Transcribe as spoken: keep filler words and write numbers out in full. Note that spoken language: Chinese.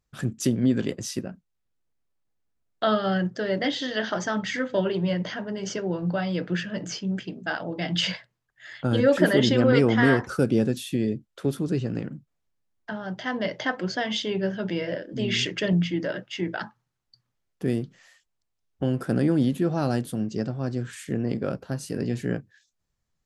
很紧密的联系的。嗯，对，但是好像知否里面他们那些文官也不是很清贫吧，我感觉，也呃，有可能是因知府里面没为他，有没有特别的去突出这些内容。呃，他没，他不算是一个特别历嗯，史正剧的剧吧。对，嗯，可能用一句话来总结的话，就是那个他写的就是